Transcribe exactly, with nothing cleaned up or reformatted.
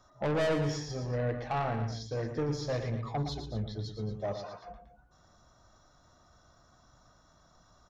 Although this is a rare occurrence, there are devastating consequences when it does happen.